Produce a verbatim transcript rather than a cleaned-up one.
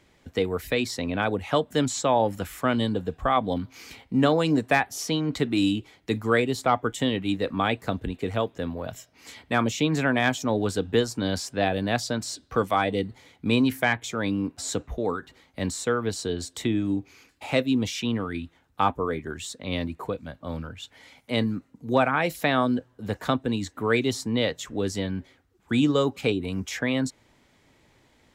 that they were facing, and I would help them solve the front end of the problem, knowing that that seemed to be the greatest opportunity that my company could help them with. Now, Machines International was a business that, in essence, provided manufacturing support and services to heavy machinery operators and equipment owners. And what I found the company's greatest niche was in relocating, trans